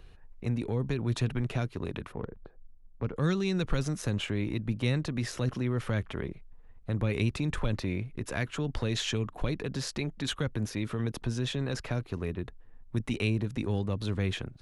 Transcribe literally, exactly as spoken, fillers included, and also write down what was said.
in the orbit which had been calculated for it. But early in the present century, it began to be slightly refractory, and by eighteen twenty, its actual place showed quite a distinct discrepancy from its position as calculated with the aid of the old observations.